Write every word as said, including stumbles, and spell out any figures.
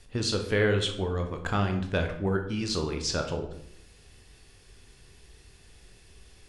His affairs were of a kind that were easily settled.